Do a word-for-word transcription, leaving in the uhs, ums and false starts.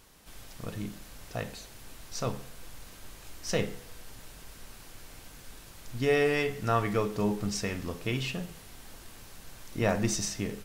what he types. So save. Yay! Now we go to open saved location. Yeah, this is here.